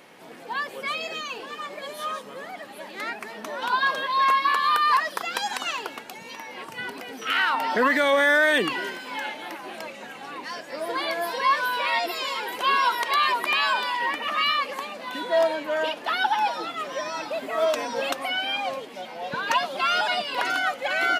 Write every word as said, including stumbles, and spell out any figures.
Here we go, Aaron. Keep going, Andrea. Keep going. Keep going. Keep going.